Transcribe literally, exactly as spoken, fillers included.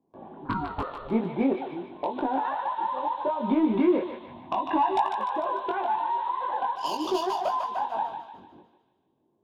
Get it, get it. Okay. Stop, get it, get it. Okay. Stop, stop. Okay.